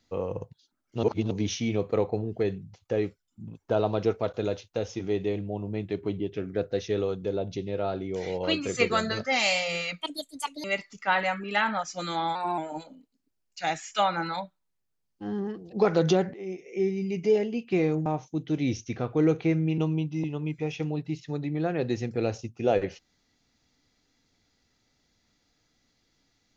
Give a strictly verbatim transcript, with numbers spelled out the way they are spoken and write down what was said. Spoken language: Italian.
uh, un pochino vicino, però comunque dai, dalla maggior parte della città si vede il monumento e poi dietro il grattacielo della Generali o Quindi altre secondo cose. te per dirti giardini verticali a Milano sono, cioè stonano? Mm, guarda, già eh, eh, l'idea lì che è una futuristica, quello che mi- non mi, di- non mi piace moltissimo di Milano è ad esempio la City Life.